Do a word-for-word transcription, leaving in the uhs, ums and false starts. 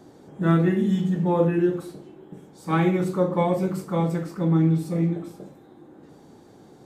यहाँ के ई की पावर रेड एक्स, साइन इसका कॉस एक्स, कॉस एक्स का माइनस साइन एक्स,